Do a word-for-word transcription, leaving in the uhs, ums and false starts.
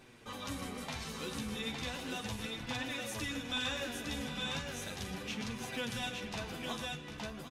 Özünü